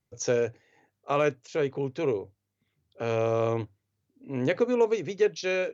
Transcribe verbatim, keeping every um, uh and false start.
ale třeba i kulturu. Uh, jako bylo vidět, že